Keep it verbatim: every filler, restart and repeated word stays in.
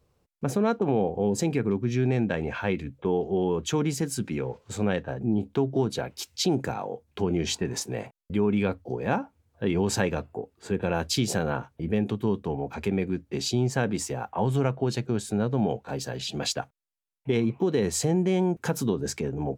まあ、その後もせんきゅうひゃくろくじゅうねんだいに入ると調理設備を備えた日東紅茶キッチンカーを投入してですね、料理学校や洋裁学校、それから小さなイベント等々も駆け巡って試飲サービスや青空紅茶教室なども開催しました。で、一方で宣伝活動ですけれども、